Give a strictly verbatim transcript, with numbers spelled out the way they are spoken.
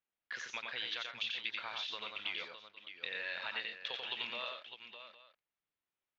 kısma kayacakmış gibi karşılanabiliyor. Ee, hani toplumda